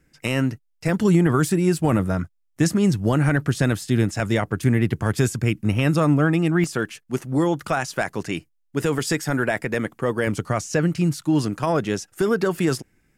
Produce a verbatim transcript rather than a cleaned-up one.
And Temple University is one of them. This means one hundred percent of students have the opportunity to participate in hands-on learning and research with world-class faculty. With over six hundred academic programs across seventeen schools and colleges, Philadelphia's